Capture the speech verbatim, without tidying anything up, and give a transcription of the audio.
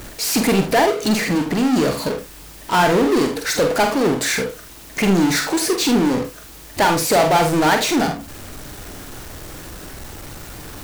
Секретарь их не приехал, а рулит, чтоб как лучше. Книжку сочинил, там все обозначено.